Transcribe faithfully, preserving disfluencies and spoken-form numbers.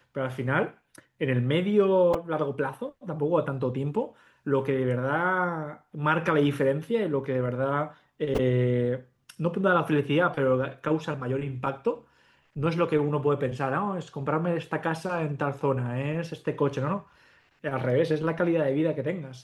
pero al final, en el medio largo plazo, tampoco a tanto tiempo, lo que de verdad marca la diferencia y lo que de verdad eh, no da la felicidad, pero causa el mayor impacto, no es lo que uno puede pensar, no, es comprarme esta casa en tal zona, es este coche, no, no. Al revés, es la calidad de vida que tengas.